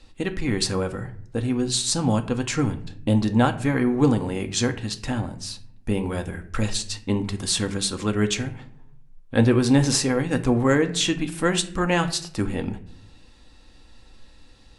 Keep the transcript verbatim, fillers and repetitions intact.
It appears, however, that he was somewhat of a truant, and did not very willingly exert his talents, being rather pressed into the service of literature, and it was necessary that the words should be first pronounced to him.